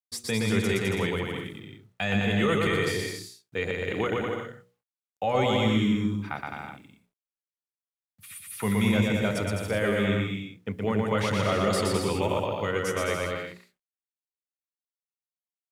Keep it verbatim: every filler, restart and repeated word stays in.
things are taken away from you. And in your case, they, they were. Are you happy? For me, I think that's a very important question that I wrestle with a lot, where it's like,